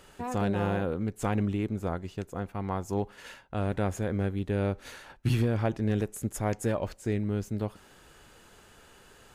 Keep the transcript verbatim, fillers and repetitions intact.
ja, seine, genau. mit seinem Leben, sage ich jetzt einfach mal so, äh, dass er immer wieder, wie wir halt in der letzten Zeit sehr oft sehen müssen, doch